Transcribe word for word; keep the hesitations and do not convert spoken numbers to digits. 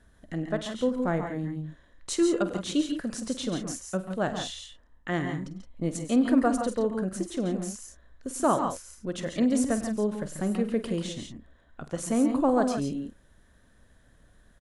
and vegetable fibrin, two of the chief constituents of flesh, and, in its incombustible constituents, the salts, which are indispensable for sanguification, of the same quality